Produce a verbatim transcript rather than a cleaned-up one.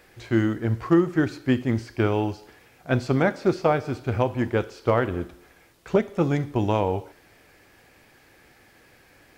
to improve your speaking skills and some exercises to help you get started, click the link below.